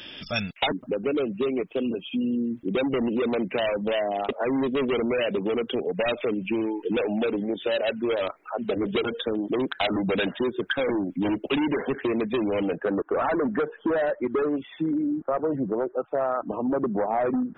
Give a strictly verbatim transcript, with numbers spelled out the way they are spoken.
Maganar janye tallafi idan ba mu iya manta ba an yi gwagwarmaya da gwamnatin Obasanjo na Umaru Musa Yar'Adua har da majalatan mun kalubalance su kan yunkuri da suka yi na janye wannan tallafi. A halin gaskiya idan shi sabon shugaban ƙasa Muhammadu Buhari